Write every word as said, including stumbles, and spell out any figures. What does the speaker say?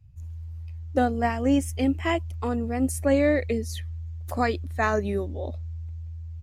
The rally's impact on Rensselaer is quite valuable.